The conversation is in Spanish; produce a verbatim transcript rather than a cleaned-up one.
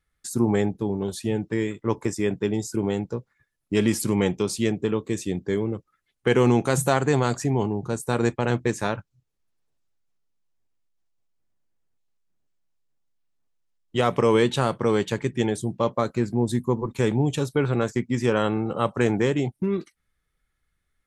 instrumento, uno siente lo que siente el instrumento y el instrumento siente lo que siente uno. Pero nunca es tarde, Máximo, nunca es tarde para empezar. Y aprovecha, aprovecha que tienes un papá que es músico porque hay muchas personas que quisieran aprender y mm,